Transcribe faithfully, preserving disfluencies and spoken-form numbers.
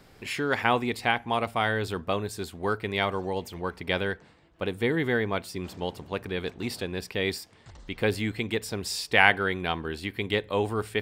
sure how the attack modifiers or bonuses work in the Outer Worlds and work together, but it very, very much seems multiplicative, at least in this case, because you can get some staggering numbers. You can get over fifty